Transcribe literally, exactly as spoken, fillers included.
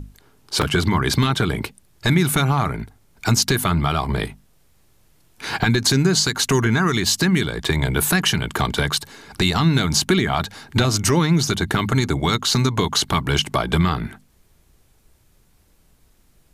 such as Maurice Maeterlinck, Emile Verhaeren, and Stéphane Mallarmé. And it's in this extraordinarily stimulating and affectionate context the unknown Spilliard does drawings that accompany the works and the books published by de Man.